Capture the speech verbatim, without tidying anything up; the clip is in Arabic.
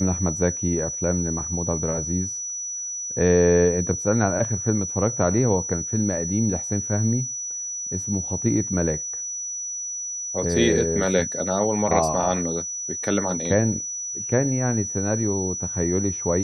لأحمد زكي، افلام لمحمود عبد العزيز. إيه انت بتسألني على اخر فيلم اتفرجت عليه؟ هو كان فيلم قديم لحسين فهمي، اسمه خطيئة ملاك. وطيقة إيه سن... ملاك، أنا أول مرة أسمع اه عنه. ده بيتكلم عن إيه؟ كان كان يعني سيناريو تخيلي شوية.